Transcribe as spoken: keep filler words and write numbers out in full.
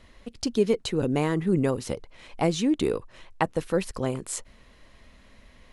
to give it to a man who knows it, as you do, at the first glance.